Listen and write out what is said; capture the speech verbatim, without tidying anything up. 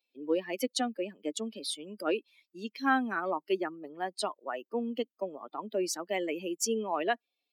會喺即將舉行嘅中期選舉，以卡瓦諾嘅任命咧作為攻擊共和黨對手嘅利器之外咧，